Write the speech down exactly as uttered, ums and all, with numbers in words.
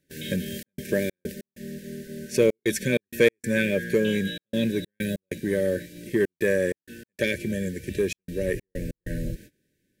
and Fred. So it's kind of the phase now of going onto the ground like we are here today, documenting the condition right here on the ground.